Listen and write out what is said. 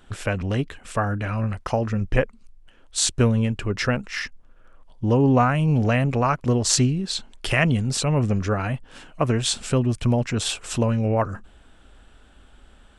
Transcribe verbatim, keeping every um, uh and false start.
fed lake far down in a cauldron pit, spilling into a trench, low-lying, landlocked little seas, canyons, some of them dry, others filled with tumultuous flowing water.